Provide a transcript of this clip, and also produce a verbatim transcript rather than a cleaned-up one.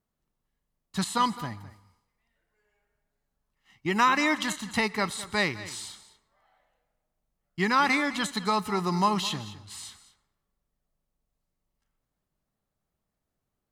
to something. You're not here just to take up space. You're not here just to go through the motions.